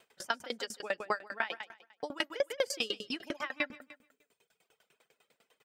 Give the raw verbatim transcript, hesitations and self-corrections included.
something just wouldn't work right. Well, with this machine, you can have your